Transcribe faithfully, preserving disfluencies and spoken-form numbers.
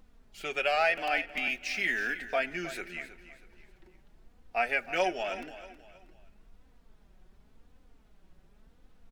so that I might be cheered by news of you. I have no one